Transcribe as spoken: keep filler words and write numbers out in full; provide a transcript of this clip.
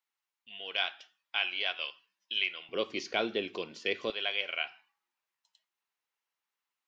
Murat, aliado, le nombró fiscal del Consejo de la Guerra.